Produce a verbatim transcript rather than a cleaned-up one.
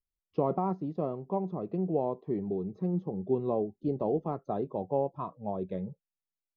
在巴士上，剛才經過屯門青松觀路，見到發仔哥哥拍外景。